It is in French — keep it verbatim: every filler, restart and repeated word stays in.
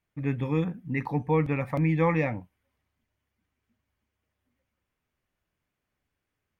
de Dreux, nécropole de la famille d'Orléans.